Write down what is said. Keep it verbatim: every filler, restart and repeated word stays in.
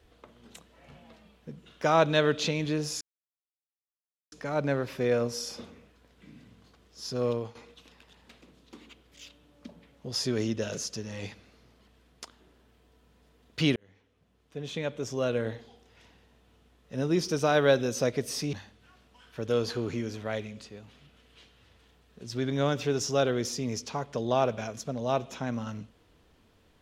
God never changes. God never fails. So we'll see what he does today. Peter, finishing up this letter, and at least as I read this, I could see for those who he was writing to. As we've been going through this letter, we've seen he's talked a lot about and spent a lot of time on